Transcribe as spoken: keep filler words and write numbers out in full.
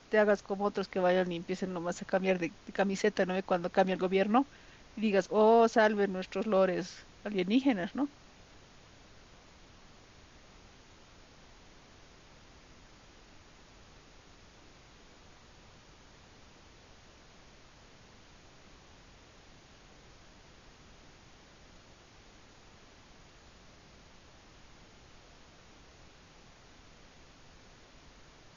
te hagas como otros que vayan y empiecen nomás a cambiar de, de camiseta, ¿no? Cuando cambia el gobierno y digas, oh, salven nuestros lores alienígenas, ¿no?